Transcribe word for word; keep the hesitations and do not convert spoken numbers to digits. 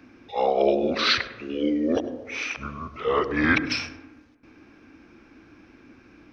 All sports and it